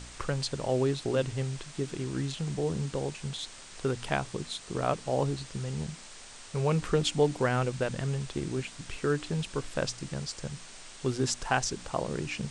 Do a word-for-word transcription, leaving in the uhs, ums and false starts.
Prince had always led him to give a reasonable indulgence to the Catholics throughout all his dominion, and one principal ground of that enmity which the Puritans professed against him was this tacit toleration